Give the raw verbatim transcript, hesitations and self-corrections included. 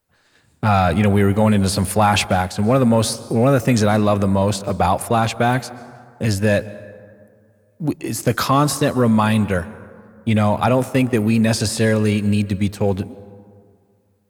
uh, you know, we were going into some flashbacks. And one of the most, one of the things that I love the most about flashbacks is that it's the constant reminder. You know, I don't think that we necessarily need to be told